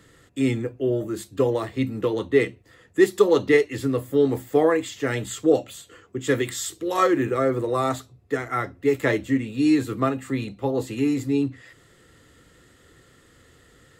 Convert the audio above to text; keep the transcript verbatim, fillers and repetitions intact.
in all this dollar, hidden dollar debt. This dollar debt is in the form of foreign exchange swaps, which have exploded over the last uh, decade due to years of monetary policy easing